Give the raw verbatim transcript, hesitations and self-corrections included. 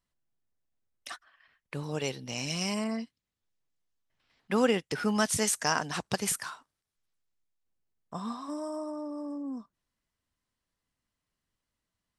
ローレルね。ローレルって粉末ですか？あの、葉っぱですか？ああ